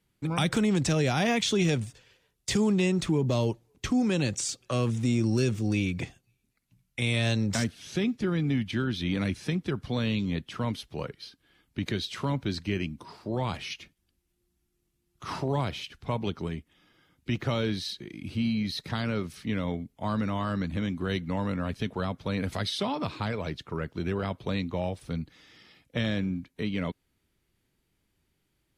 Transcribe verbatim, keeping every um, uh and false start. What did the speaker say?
I couldn't even tell you. I actually have tuned into about two minutes of the Live League. And I think they're in New Jersey, and I think they're playing at Trump's place because Trump is getting crushed, crushed publicly because he's kind of, you know, arm in arm, and him and Greg Norman, or I think we're out playing. If I saw the highlights correctly, they were out playing golf and, and you know,